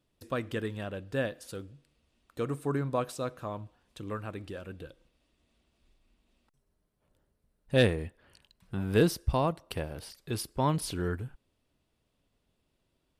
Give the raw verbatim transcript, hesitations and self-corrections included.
by getting out of debt. So go to forty one bucks dot com to learn how to get out of debt. Hey, this podcast is sponsored